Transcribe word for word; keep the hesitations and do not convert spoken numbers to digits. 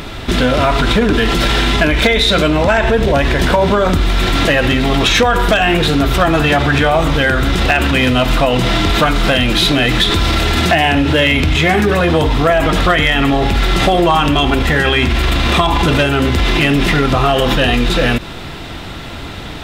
The opportunity. In the case of an elapid, like a cobra, they have these little short fangs in the front of the upper jaw. They're aptly enough called front fang snakes. And they generally will grab a prey animal, hold on momentarily, pump the venom in through the hollow fangs, and